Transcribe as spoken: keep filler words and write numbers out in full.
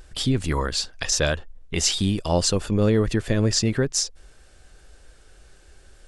"Key of yours," I said. "Is he also familiar with your family secrets?"